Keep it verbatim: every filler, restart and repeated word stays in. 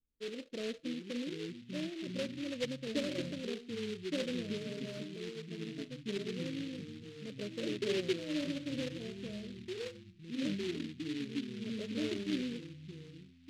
Ele é próximo também. É, na próxima ele vai me fazer uma fotografia de na próxima ele vai fazer uma fotografia.